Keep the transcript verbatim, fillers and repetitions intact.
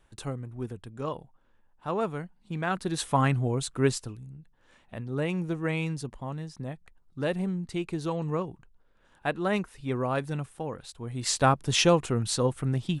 determined whither to go. However, he mounted his fine horse, Gristeling, and laying the reins upon his neck, let him take his own road. At length he arrived in a forest, where he stopped to shelter himself from the heat